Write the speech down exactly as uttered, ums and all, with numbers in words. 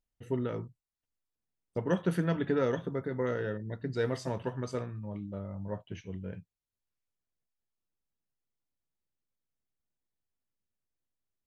فل قوي. طب رحت فين قبل كده؟ رحت بقى كده بقى يعني اماكن زي مرسى مطروح مثلا، ولا ما رحتش ولا ايه؟